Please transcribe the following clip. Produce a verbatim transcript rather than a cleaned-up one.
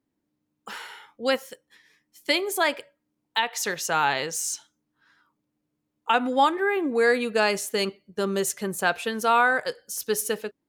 with things like exercise, I'm wondering where you guys think the misconceptions are, specifically